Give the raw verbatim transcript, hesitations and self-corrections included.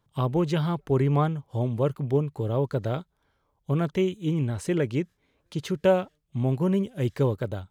ᱟᱵᱚ ᱡᱟᱦᱟᱸ ᱯᱚᱨᱤᱢᱟᱱ ᱦᱳᱢᱼᱳᱣᱟᱨᱠ ᱵᱚᱱ ᱠᱚᱨᱟᱣ ᱟᱠᱟᱫᱟ ᱚᱱᱟᱛᱮ ᱤᱧ ᱱᱟᱥᱮ ᱞᱟᱹᱜᱤᱫ ᱠᱤᱪᱷᱩᱴᱟ ᱢᱚᱜᱚᱱᱤᱧ ᱟᱹᱭᱠᱟᱹᱣ ᱟᱠᱟᱫᱟ ᱾